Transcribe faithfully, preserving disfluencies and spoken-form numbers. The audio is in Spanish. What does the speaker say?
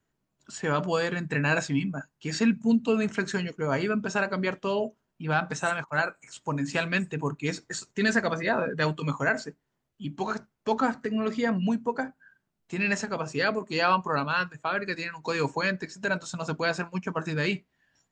se va a poder entrenar a sí misma, que es el punto de inflexión, yo creo. Ahí va a empezar a cambiar todo y va a empezar a mejorar exponencialmente, porque es, es- tiene esa capacidad de, de automejorarse. Y pocas, pocas tecnologías, muy pocas, tienen esa capacidad porque ya van programadas de fábrica, tienen un código fuente, etcétera, entonces no se puede hacer mucho a partir de ahí.